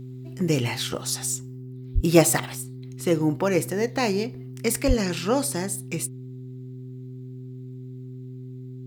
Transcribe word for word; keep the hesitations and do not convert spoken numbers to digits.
de las rosas. Y ya sabes, según por este detalle, es que las rosas están